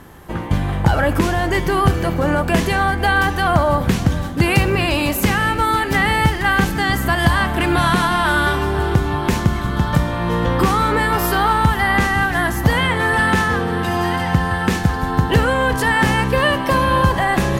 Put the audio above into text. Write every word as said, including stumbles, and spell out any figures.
Avrai cura di tutto quello che ti ho dato. Dimmi, siamo nella stessa lacrima, come un sole e una stella, luce che cade